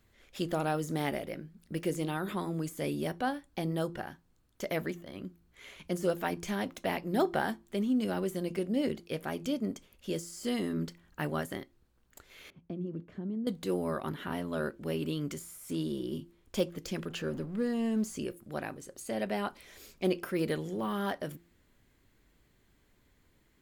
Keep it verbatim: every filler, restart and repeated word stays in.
He thought I was mad at him because in our home we say yeppa and nopa to everything. And so if I typed back nopa, then he knew I was in a good mood. If I didn't, he assumed I wasn't. And he would come in the door on high alert, waiting to see, take the temperature of the room, see if what I was upset about. And it created a lot of